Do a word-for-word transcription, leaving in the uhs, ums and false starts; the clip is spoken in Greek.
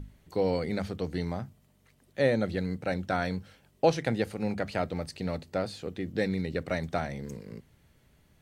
είναι αυτό το βήμα, ε, να βγαίνουμε prime time, όσο και αν διαφωνούν κάποια άτομα της κοινότητας, ότι δεν είναι για prime time